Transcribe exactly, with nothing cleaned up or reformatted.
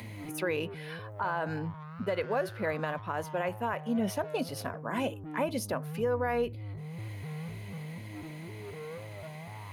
three, um, that it was perimenopause, but I thought, you know, something's just not right. I just don't feel right.